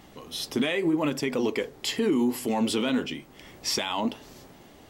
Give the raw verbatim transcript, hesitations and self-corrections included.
Today we want to take a look at two forms of energy, sound